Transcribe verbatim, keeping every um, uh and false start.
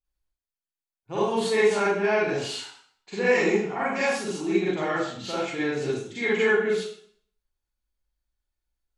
Hello, Stateside Madness. Today, our guest is lead guitarist from such bands as The Tearjerkers,